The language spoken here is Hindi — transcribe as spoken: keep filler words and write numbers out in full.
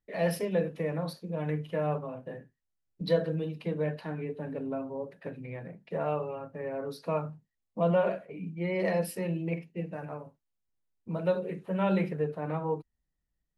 ऐसे लगते हैं ना उसके गाने, क्या बात है। जद मिलके बैठांगे ता गल्ला बहुत करनिया ने, क्या बात है यार उसका। मतलब ये ऐसे लिख देता ना वो, मतलब इतना लिख देता ना वो।